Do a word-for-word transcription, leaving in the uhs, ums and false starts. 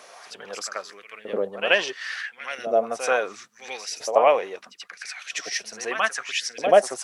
Ті мені розказували про нейронні мережі. У мене да, на це волосся вставали, і я там, типу, хочу цим займатися, хочу цим займатися.